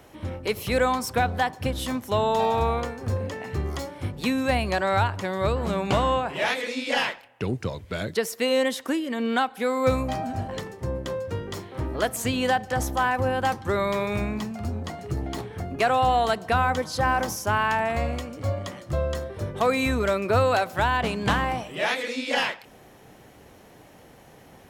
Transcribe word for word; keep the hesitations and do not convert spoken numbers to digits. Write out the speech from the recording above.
If you don't scrub that kitchen floor, you ain't gonna rock and roll no more. Yakety yak! Don't talk back. Just finish cleaning up your room. Let's see that dust fly with that broom. Get all the garbage out of sight, or you don't go out Friday night. Yakety yak!